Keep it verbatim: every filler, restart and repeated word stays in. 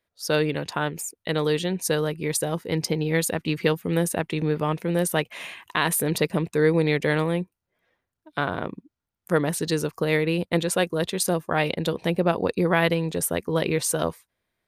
So, you know, time's an illusion. So, like, yourself in ten years after you've healed from this, after you move on from this, like, ask them to come through when you're journaling, um, for messages of clarity and just, like, let yourself write and don't think about what you're writing, just, like, let yourself